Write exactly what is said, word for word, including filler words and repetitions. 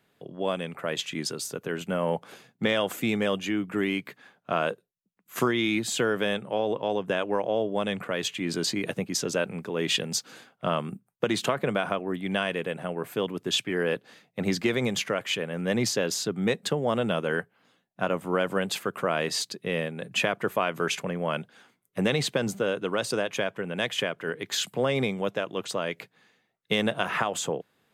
one in Christ Jesus, that there's no male, female, Jew, Greek, uh, free, servant, all all of that. We're all one in Christ Jesus. He, I think he says that in Galatians. Um, but he's talking about how we're united and how we're filled with the Spirit, and he's giving instruction. And then he says, submit to one another out of reverence for Christ in chapter five, verse twenty-one. And then he spends the, the rest of that chapter in the next chapter explaining what that looks like in a household.